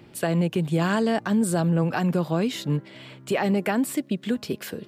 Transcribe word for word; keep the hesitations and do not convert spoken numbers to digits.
Seine geniale Ansammlung an Geräuschen, die eine ganze Bibliothek füllt.